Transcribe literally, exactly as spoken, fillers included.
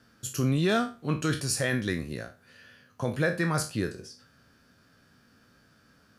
das Turnier und durch das Handling hier komplett demaskiert ist.